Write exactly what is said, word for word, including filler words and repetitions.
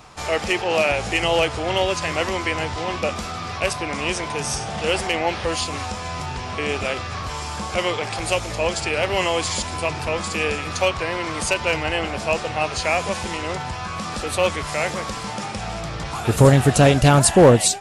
Are people uh, being all out going all the time, everyone being out going, but it's been amazing because there hasn't been one person who like, everyone, like comes up and talks to you. Everyone always just comes up and talks to you. You can talk to anyone, you can sit down with anyone in the pub and have a chat with them, you know. So it's all good crack. Like. Reporting for Titan Town Sports,